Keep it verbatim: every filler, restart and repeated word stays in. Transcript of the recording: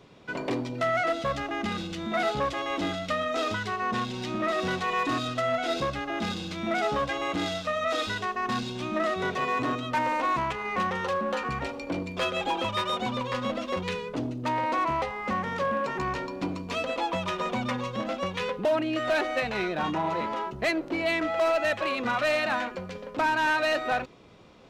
Bonito es tener amores en tiempo de primavera para besar